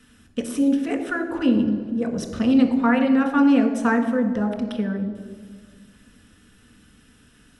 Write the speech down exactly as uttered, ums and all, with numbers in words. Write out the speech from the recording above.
It seemed fit for a queen, yet was plain and quiet enough on the outside for a dove to carry.